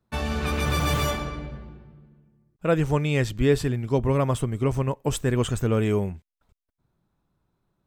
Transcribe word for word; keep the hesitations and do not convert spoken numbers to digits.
Ραδιοφωνία Ες Μπι Ες, ελληνικό πρόγραμμα, στο μικρόφωνο ο Στέργος Καστελορίου.